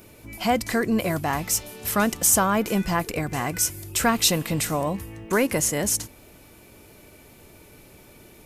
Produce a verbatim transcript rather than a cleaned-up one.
head curtain airbags, front side impact airbags, traction control, brake assist,